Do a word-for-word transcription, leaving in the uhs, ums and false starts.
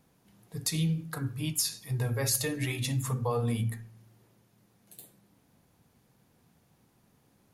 The team competes in the Western Region Football League.